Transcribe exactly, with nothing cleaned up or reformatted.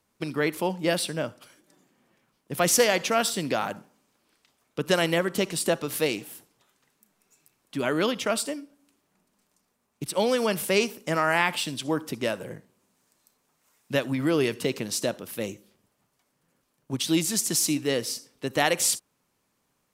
been grateful? Yes or no? If I say I trust in God, but then I never take a step of faith, do I really trust him? It's only when faith and our actions work together that we really have taken a step of faith. Which leads us to see this, that that experience